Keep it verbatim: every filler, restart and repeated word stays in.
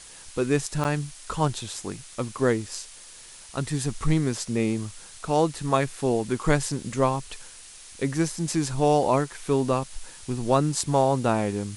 but this time consciously of grace. Unto supremest name, called to my full, the crescent dropped, existence's whole arc filled up with one small diadem,